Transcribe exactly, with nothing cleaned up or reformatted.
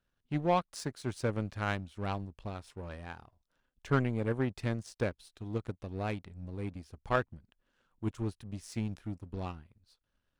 He walked six or seven times round the Place Royale, turning at every ten steps to look at the light in Milady's apartment, which was to be seen through the blinds.